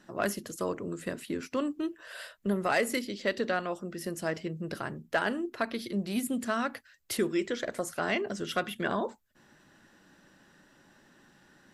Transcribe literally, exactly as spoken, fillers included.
Da weiß ich, das dauert ungefähr vier Stunden. Und dann weiß ich, ich hätte da noch ein bisschen Zeit hinten dran. Dann packe ich in diesen Tag theoretisch etwas rein, also schreibe ich mir auf.